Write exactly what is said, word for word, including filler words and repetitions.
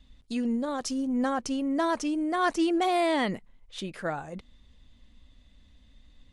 "You naughty, naughty, naughty, naughty man!" she cried.